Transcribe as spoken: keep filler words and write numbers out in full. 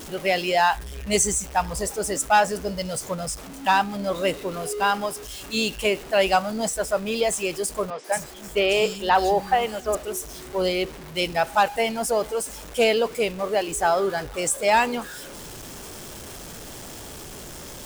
En realidad necesitamos estos espacios donde nos conozcamos, nos reconozcamos y que traigamos nuestras familias y ellos conozcan de la boca de nosotros o de, de la parte de nosotros qué es lo que hemos realizado durante este año.